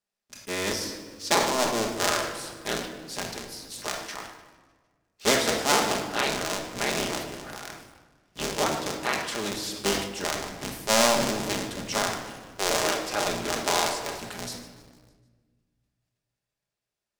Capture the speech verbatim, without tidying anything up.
is separable verbs and sentence structure. Here's a problem I know many of you have. You want to actually speak German before moving to Germany or telling your boss that you can speak.